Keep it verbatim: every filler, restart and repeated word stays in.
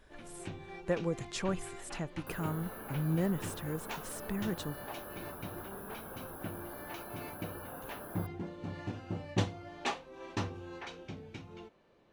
that were the choicest have become the ministers of spiritual.